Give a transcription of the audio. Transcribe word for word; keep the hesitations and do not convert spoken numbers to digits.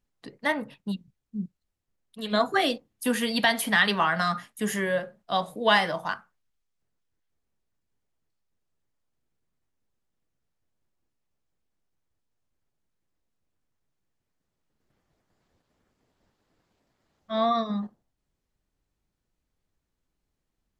对，那你你嗯你们会就是一般去哪里玩儿呢？就是呃户外的话，嗯